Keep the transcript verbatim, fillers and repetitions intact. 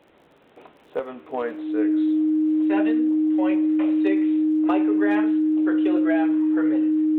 seven point six. seven point six micrograms per kilogram per minute.